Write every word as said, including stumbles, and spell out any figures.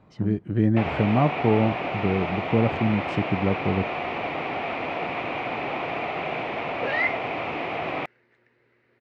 והיא נלחמה פה בכל החינוך שקיבלה פה.